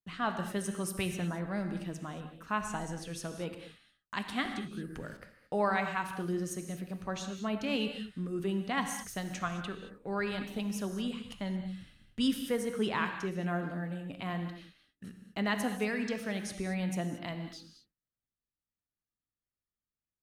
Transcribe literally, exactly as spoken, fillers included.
have the physical space in my room because my class sizes are so big, I can't do group work. Or I have to lose a significant portion of my day moving desks and trying to orient things so we can be physically active in our learning. And and that's a very different experience. And, and